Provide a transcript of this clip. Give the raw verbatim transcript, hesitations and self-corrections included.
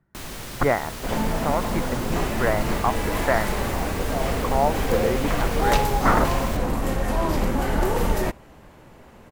Gap started a new brand of the family called the Lady Cabrera.